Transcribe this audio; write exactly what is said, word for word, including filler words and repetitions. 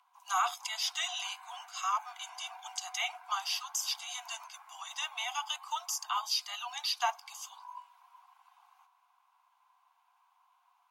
Nach der Stilllegung haben in dem unter Denkmalschutz stehenden Gebäude mehrere Kunstausstellungen stattgefunden.